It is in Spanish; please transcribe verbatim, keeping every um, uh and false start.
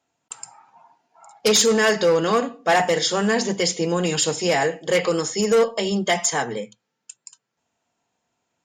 Es un alto honor para personas de testimonio social reconocido e intachable.